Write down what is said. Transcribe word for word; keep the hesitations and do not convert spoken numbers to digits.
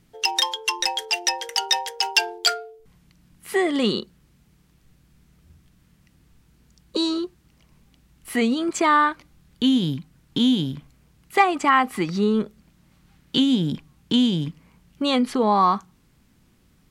字理。一，子音加 e e， 再加子音 e e， 念作